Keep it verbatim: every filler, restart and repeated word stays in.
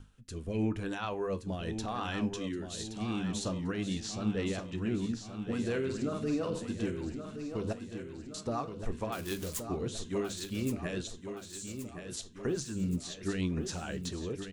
Devote an hour of my time to your scheme some rainy Sunday afternoon when there is nothing else to do. For that stock provided, of course, your scheme has your scheme has prison string tied to it.